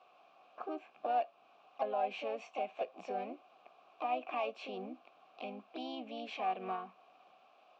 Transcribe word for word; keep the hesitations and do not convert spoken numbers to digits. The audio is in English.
Cuthbert Aloysius Stephenson, Tai Kai Chin, and P V Sharma.